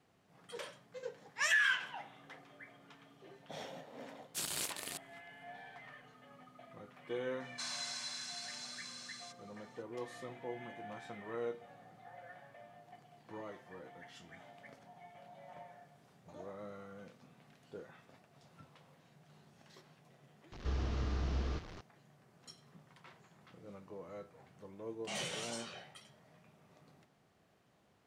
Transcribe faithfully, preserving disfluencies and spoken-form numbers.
Right there. Gonna make that real simple, make it nice and red. Bright red, actually. Right there. We're gonna go add the logo on the brand.